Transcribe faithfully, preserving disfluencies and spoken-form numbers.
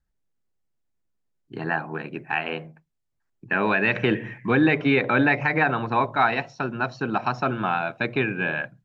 يا لهوي يا جدعان. ده هو داخل. بقول لك ايه، اقول لك حاجه، انا متوقع يحصل نفس اللي حصل مع، فاكر